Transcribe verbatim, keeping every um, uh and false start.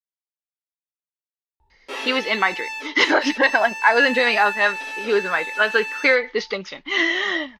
He was in my dream. Like, I wasn't dreaming of him. He was in my dream. That's a clear distinction.